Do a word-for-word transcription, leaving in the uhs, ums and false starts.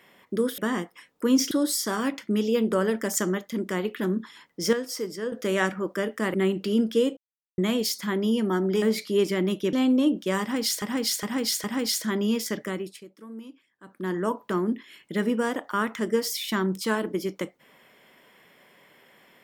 दोस्तों, बाद क्वींस सौ साठ मिलियन डॉलर का समर्थन कार्यक्रम जल्द से जल्द तैयार होकर कोविड नाइन्टीन के नए स्थानीय मामले दर्ज किए जाने के बाद ने ग्यारह स्थानीय सरकारी क्षेत्रों में अपना लॉकडाउन रविवार आठ अगस्त शाम चार बजे तक